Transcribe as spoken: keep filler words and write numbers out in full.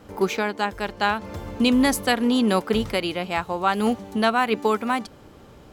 કુશળતા કરતાં નિમ્ન સ્તરની નોકરી કરી રહ્યા હોવાનું નવા રિપોર્ટમાં